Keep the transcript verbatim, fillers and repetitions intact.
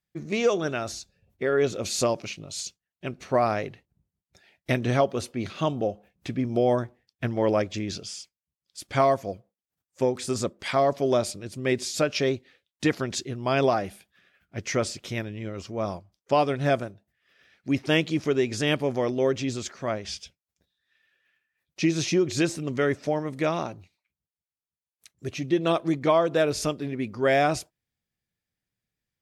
reveal in us areas of selfishness and pride, and to help us be humble, to be more and more like Jesus. It's powerful. Folks, this is a powerful lesson. It's made such a difference in my life. I trust it can in you as well. Father in heaven, we thank you for the example of our Lord Jesus Christ. Jesus, you exist in the very form of God, but you did not regard that as something to be grasped,